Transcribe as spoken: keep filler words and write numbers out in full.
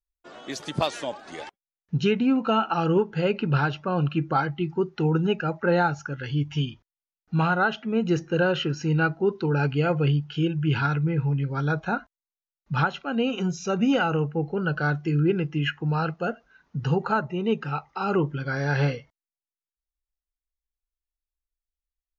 इस्तीफा सौंप दिया। जेडीयू का आरोप है कि भाजपा उनकी पार्टी को तोड़ने का प्रयास कर रही थी। महाराष्ट्र में जिस तरह शिवसेना को तोड़ा गया वही खेल बिहार में होने वाला था। भाजपा ने इन सभी आरोपों को नकारते हुए नीतीश कुमार पर धोखा देने का आरोप लगाया है।